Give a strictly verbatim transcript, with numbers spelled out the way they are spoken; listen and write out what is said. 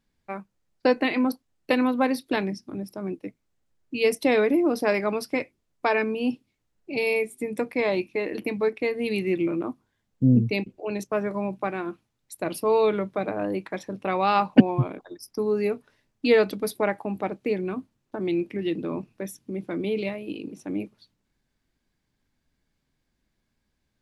Ah, o sea, tenemos, tenemos varios planes, honestamente. Y es chévere, o sea, digamos que para mí eh, siento que hay que, el tiempo hay que dividirlo, ¿no? Un Mm, tiempo, un espacio como para estar solo, para dedicarse al trabajo, al estudio, y el otro pues para compartir, ¿no? También incluyendo pues mi familia y mis amigos.